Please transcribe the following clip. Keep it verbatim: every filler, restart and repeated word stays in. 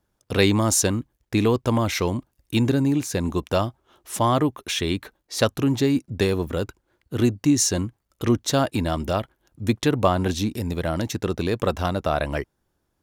റെയ്മ സെൻ, തിലോത്തമ ഷോം, Indraneil Sengupta, Farooq Sheikh, Shatrunjay Devvrat, Riddhi Sen, Rucha Inamdar, Victor Banerjee എന്നിവരാണ് ചിത്രത്തിലെ പ്രധാന താരങ്ങൾ.